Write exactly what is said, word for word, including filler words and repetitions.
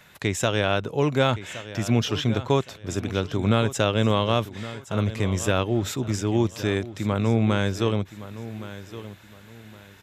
קיסריה עד אולגה, תזמון שלושים דקות, וזה בגלל תאונה לצערנו הרב. אנא מכם, היזהרו, סעו בזהירות, תימנעו מהאזור.